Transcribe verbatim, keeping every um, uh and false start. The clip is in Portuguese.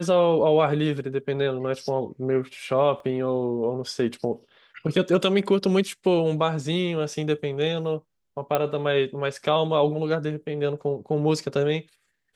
ao, ao ar livre, dependendo, não é tipo um meio shopping ou, ou não sei, tipo. Porque eu, eu também curto muito, tipo, um barzinho, assim, dependendo, uma parada mais, mais calma, algum lugar dependendo com, com música também.